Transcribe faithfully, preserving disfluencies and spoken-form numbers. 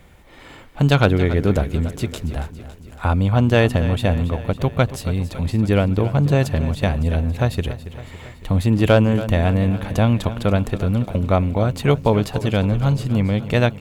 환자 가족에게도 낙인이 찍힌다. 암이 환자의 잘못이 아닌 것과 똑같이 정신질환도 환자의 잘못이 아니라는 사실을, 정신질환을 대하는 가장 적절한 태도는 공감과 치료법을 찾으려는 헌신임을 깨닫게